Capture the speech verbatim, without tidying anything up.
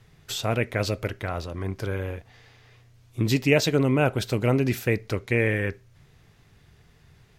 passare casa per casa, mentre in G T A secondo me ha questo grande difetto che